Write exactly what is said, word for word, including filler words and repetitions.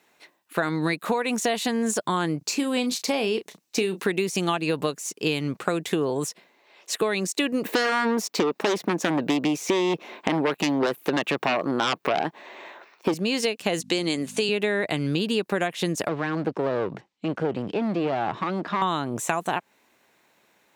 From recording sessions on two-inch tape to producing audiobooks in Pro Tools, scoring student films to placements on the B B C and working with the Metropolitan Opera, his music has been in theater and media productions around the globe, including India, Hong Kong, South Africa.